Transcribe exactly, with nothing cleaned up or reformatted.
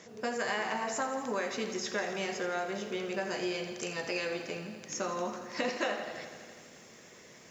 Because I, I have someone who actually described me as a rubbish bin because I eat anything, I take everything. So